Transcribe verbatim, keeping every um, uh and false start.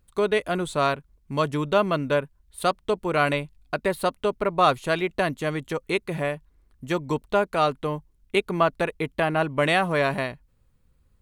UNESCO ਦੇ ਅਨੁਸਾਰ, ਮੌਜੂਦਾ ਮੰਦਰ ਸਭ ਤੋਂ ਪੁਰਾਣੇ ਅਤੇ ਸਭ ਤੋਂ ਪ੍ਰਭਾਵਸ਼ਾਲੀ ਢਾਂਚਿਆਂ ਵਿੱਚੋਂ ਇੱਕ ਹੈ, ਜੋ ਗੁਪਤਾ ਕਾਲ ਤੋਂ ਇੱਕ ਮਾਤਰ ਇੱਟਾਂ ਨਾਲ ਬਣਿਆ ਹੋਇਆ ਹੈ।